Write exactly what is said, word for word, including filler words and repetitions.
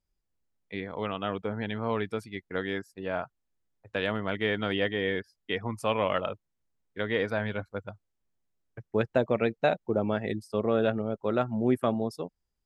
Eh, bueno, Naruto es mi anime favorito, así que creo que sería, estaría muy mal que no diga que es, que es un zorro, ¿verdad? Creo que esa es mi respuesta. Respuesta correcta, Kurama es el zorro de las nueve colas, muy famoso.